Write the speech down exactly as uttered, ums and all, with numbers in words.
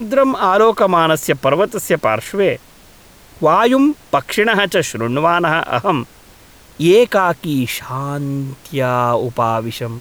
द्रम् आलोकमानस्य पर्वतस्य पार्श्वे वायुं पक्षिणः च शृण्वानः अहम् एकाकी शान्त्या उपाविशम्।